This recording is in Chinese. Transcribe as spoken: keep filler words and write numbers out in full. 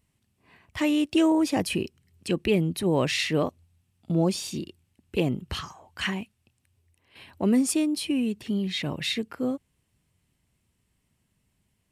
他一丢下去，就变作蛇，摩西便跑开。我们先去听一首诗歌。